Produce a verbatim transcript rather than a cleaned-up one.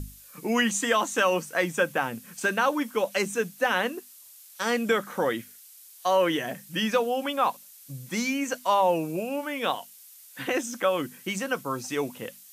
we see ourselves a Zidane. So now we've got a Zidane and a Cruyff. Oh yeah, these are warming up. These are warming up. Let's go. He's in a Brazil kit.